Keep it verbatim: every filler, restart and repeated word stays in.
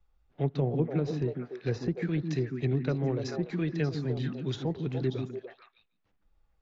Entend replacer la sécurité et notamment la sécurité incendie au centre du débat.